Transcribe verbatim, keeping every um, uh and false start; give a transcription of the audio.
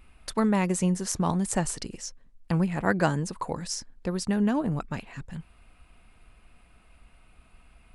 were magazines of small necessities, and we had our guns, of course. There was no knowing what might happen.